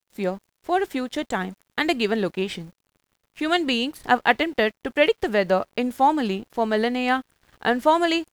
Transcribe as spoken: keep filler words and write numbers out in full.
fear for a future time and a given location. Human beings have attempted to predict the weather informally for millennia and formally